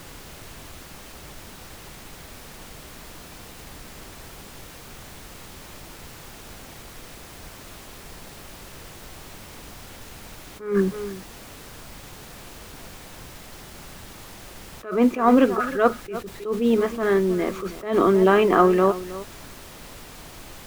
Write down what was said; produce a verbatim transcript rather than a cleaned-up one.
مم. طب انتي عمرك جربتي تطلبي مثلا فستان اونلاين او لو